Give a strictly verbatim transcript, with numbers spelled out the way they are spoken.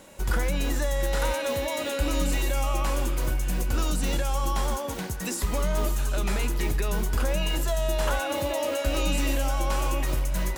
Crazy. I don't wanna lose it all, lose it all. This world will make you go crazy.